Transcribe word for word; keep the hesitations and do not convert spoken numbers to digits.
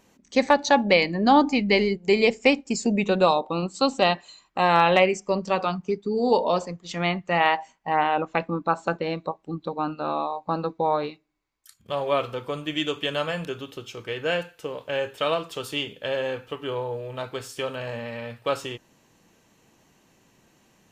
che faccia bene, noti del- degli effetti subito dopo. Non so se eh, l'hai riscontrato anche tu o semplicemente eh, lo fai come passatempo, appunto, quando, quando puoi. No, guarda, condivido pienamente tutto ciò che hai detto e tra l'altro sì, è proprio una questione quasi